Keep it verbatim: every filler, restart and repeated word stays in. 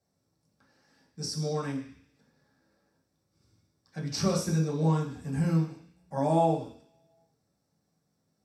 This morning, have you trusted in the one in whom are all